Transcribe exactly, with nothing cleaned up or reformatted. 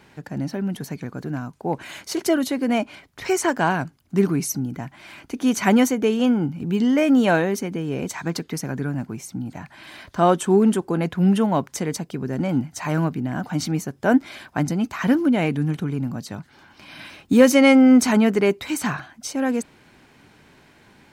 하는 설문조사 결과도 나왔고 실제로 최근에 퇴사가 늘고 있습니다. 특히 자녀 세대인 밀레니얼 세대의 자발적 퇴사가 늘어나고 있습니다. 더 좋은 조건의 동종 업체를 찾기보다는 자영업이나 관심이 있었던 완전히 다른 분야에 눈을 돌리는 거죠. 이어지는 자녀들의 퇴사, 치열하게